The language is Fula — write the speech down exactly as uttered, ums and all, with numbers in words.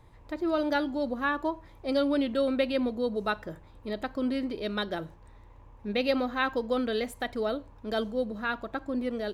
tatiwol ngal goobu haako e ngal woni dow mbege mo goobu bakka ina takkodirdi e maggal mbege mo haako gondo less tatiwal ngal goobu haako takkodirgal